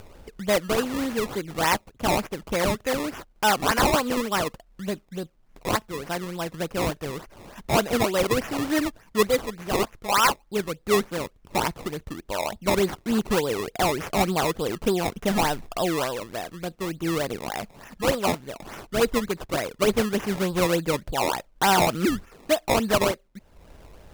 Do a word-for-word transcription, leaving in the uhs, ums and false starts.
that they use this exact cast of characters, um, and I don't mean like the, the actors, I mean like the characters, um, in a later season with this exact plot with a different faction of people that is equally as unlikely to want to have a war of them, but they do anyway. They love this. They think it's great. They think this is a really good plot. Um, and that it